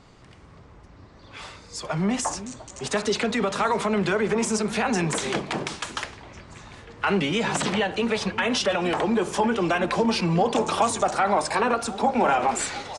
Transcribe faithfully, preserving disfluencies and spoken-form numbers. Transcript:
So ein Mist. Ich dachte, ich könnte die Übertragung von dem Derby wenigstens im Fernsehen sehen. Andi, hast du wieder an irgendwelchen Einstellungen rumgefummelt, um deine komischen Motocross-Übertragungen aus Kanada zu gucken, oder was?